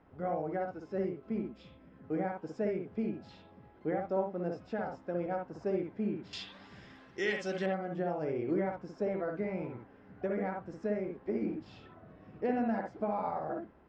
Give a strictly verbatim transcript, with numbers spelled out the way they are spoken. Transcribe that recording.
Girl, we have to save Peach. We have to save Peach. We have to open this chest, then we have to save Peach. It's a jam and jelly. We have to save our game. Then we have to save Peach. In the next part.